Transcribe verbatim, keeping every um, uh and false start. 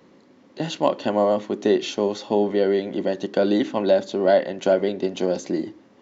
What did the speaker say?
dashboard camera footage shows Ho veering erratically from left to right and driving dangerously